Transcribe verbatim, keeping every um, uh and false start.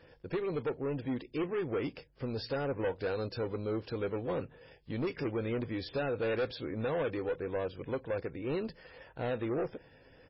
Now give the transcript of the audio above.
The people in the book were interviewed every week from the start of lockdown until the move to level one. Uniquely, when the interviews started, they had absolutely no idea what their lives would look like at the end. Uh, the author